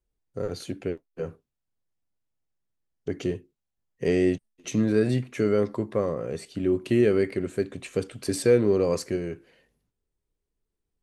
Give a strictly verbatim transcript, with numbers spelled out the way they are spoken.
Ah, super. Ok. Et tu nous as dit que tu avais un copain. Est-ce qu'il est ok avec le fait que tu fasses toutes ces scènes ou alors est-ce que...